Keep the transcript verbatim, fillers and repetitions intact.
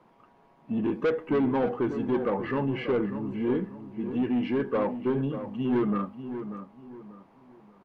Il est actuellement présidé par Jean-Michel Bouvier et dirigé par Denis Guillemin.